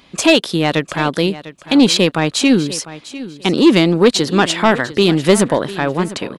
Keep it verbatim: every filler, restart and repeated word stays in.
Take, he added proudly, any shape I choose, and even, which is much harder, be invisible if I want to.